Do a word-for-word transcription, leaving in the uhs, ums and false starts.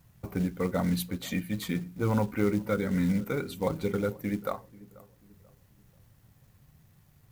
di programmi specifici devono prioritariamente svolgere le attività.